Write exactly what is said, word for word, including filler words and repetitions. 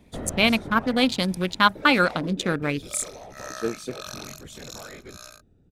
Hispanic populations which have higher uninsured rates.